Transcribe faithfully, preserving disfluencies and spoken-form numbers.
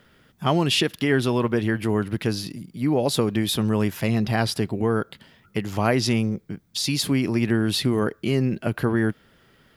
I want to shift gears a little bit here, George, because you also do some really fantastic work advising C-suite leaders who are in a career